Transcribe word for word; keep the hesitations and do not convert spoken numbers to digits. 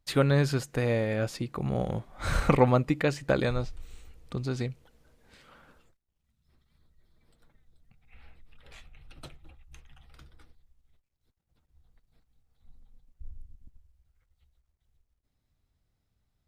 Canciones, este, así como románticas italianas. Entonces sí.